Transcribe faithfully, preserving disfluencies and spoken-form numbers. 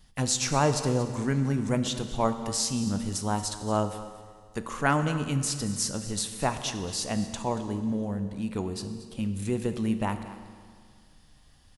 As Trysdale grimly wrenched apart the seam of his last glove, the crowning instance of his fatuous and tardily mourned egoism came vividly back